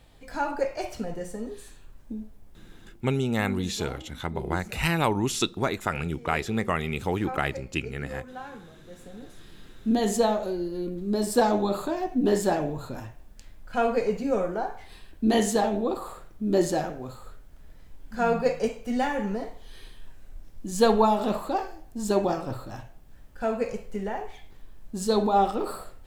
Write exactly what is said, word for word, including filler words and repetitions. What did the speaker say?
Kavga etme desenizมันมีงานรีเสิร์ชนะครับบอกว่าแค่เรารู้สึกว่าอีกฝั่งนึงอยู่ไกลซึ่งในกรณีนี้เขาอยู่ไกลจริงๆเนี่ยนะฮะmezawaha mezawaha kavga ediyorlar mezawah mezawah kavga ettiler mi zawaha zawaha kavga ettiler zawah